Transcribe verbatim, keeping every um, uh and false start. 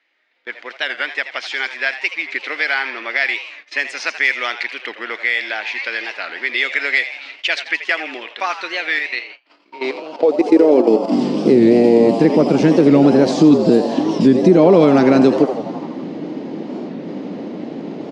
per portare tanti appassionati d'arte qui che troveranno magari senza saperlo anche tutto quello che è la città del Natale. Quindi io credo che ci aspettiamo molto. Il fatto di avere un po' di Tirolo, eh, trecento quattrocento chilometri a sud del Tirolo è una grande opportunità.